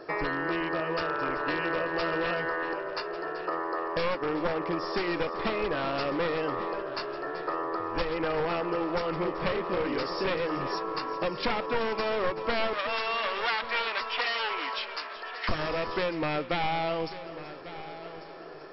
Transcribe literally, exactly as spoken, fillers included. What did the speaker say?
To leave, I want to give up my life. Everyone can see the pain I'm in. They know I'm the one who paid for your sins. I'm trapped over a barrel, locked in a cage, caught up in my vows.